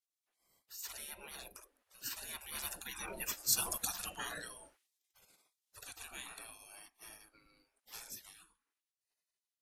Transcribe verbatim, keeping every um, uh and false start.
Faria melhor, faria melhor a depender da minha função, do que eu trabalho, do que eu trabalho é, é, civil.